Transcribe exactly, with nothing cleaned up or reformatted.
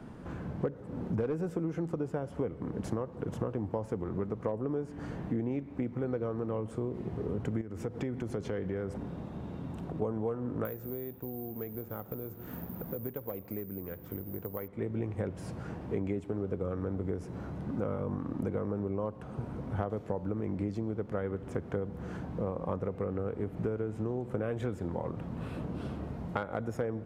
But there is a solution for this as well. It's not, it's not impossible, but the problem is you need people in the government also uh, to be receptive to such ideas. One, one nice way to make this happen is a bit of white labeling actually. A bit of white labeling helps engagement with the government, because um, the government will not have a problem engaging with the private sector uh, entrepreneur if there is no financials involved. At the same